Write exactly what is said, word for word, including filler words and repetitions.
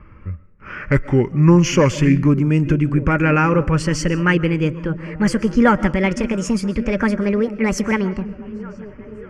Ecco, non so se il godimento di cui parla Laura possa essere mai benedetto. Ma so che chi lotta per la ricerca di senso di tutte le cose come lui lo è sicuramente.